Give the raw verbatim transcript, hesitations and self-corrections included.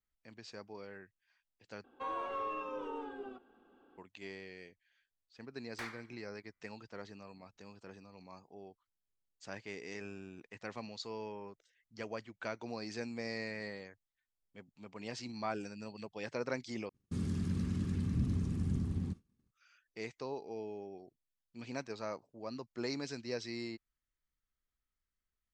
empecé a poder estar, porque siempre tenía esa intranquilidad de que tengo que estar haciendo algo más, tengo que estar haciendo algo más, o sabes que el estar famoso Yaguayucá, como dicen, me, me, me ponía así mal, no, no podía estar tranquilo. Esto o, imagínate, o sea, jugando Play me sentía así